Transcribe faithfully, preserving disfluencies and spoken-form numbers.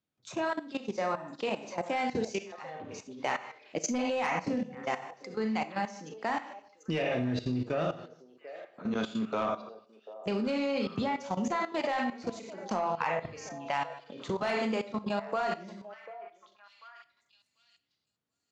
최원기 기자와 함께 자세한 소식 알아보겠습니다. 진행의 안소희입니다. 두 분 안녕하십니까? 예, 안녕하십니까? 안녕하십니까? 네, 오늘 미한 정상회담 소식부터 알아보겠습니다. 조 바이든 대통령과